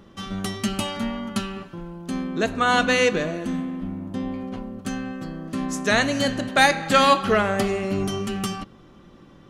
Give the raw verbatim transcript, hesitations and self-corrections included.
Left my baby standing at the back door crying.